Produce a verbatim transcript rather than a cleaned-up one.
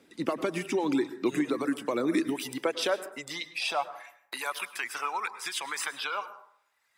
il parle pas du tout anglais. Donc lui, il doit pas du tout parler anglais. Donc il dit pas chat, il dit chat. Et il y a un truc très très drôle, c'est sur Messenger.